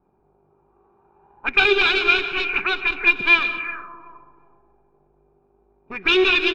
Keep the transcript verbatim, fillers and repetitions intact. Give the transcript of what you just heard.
अटल बिहारी वाजपेयी कहा करते थे कि गंगा जी